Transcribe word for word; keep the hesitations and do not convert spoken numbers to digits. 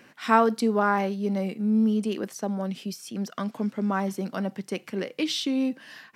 How do I, you know, mediate with someone who seems uncompromising on a particular issue?